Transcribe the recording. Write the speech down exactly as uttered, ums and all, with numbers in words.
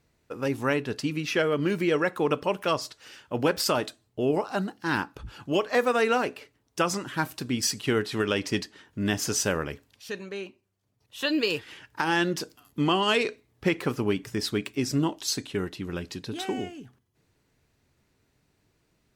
they've read, a T V show, a movie, a record, a podcast, a website, or an app. Whatever they like. Doesn't have to be security related necessarily. Shouldn't be. Shouldn't be. And my pick of the week this week is not security related at Yay. all.